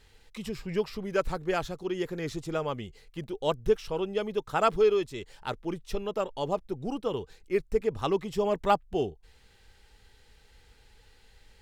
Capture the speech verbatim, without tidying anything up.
কিছু সুযোগ সুবিধা থাকবে আশা করেই এখানে এসেছিলাম আমি, কিন্তু অর্ধেক সরঞ্জামই তো খারাপ হয়ে রয়েছে আর পরিচ্ছন্নতার অভাব তো গুরুতর। এর থেকে ভালো কিছু আমার প্রাপ্য।